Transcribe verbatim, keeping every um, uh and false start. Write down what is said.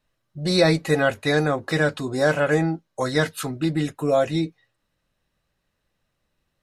Bi aiten artean aukeratu beharraren oihartzun biblikoari